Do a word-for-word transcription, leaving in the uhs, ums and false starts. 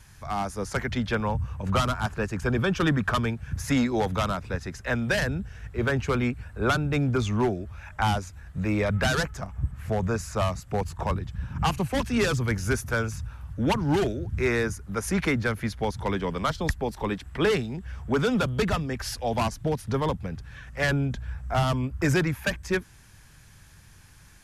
as a Secretary General of Ghana Athletics and eventually becoming C E O of Ghana Athletics, and then eventually landing this role as the uh, director for this uh, sports college. After forty years of existence, what role is the C K Gyamfi Sports College or the National Sports College playing within the bigger mix of our sports development? And um, is it effective?